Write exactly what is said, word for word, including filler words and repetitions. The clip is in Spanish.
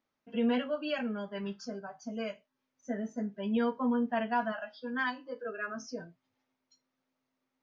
El primer gobierno de Michelle Bachelet se desempeñó como encargada regional de programación.